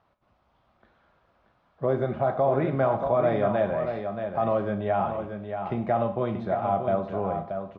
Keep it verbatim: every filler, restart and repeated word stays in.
Roedd yn rhagori mewn chwaraeon eraill pan oedd yn iau, cyn ganolbwyntio ar bêl-droed.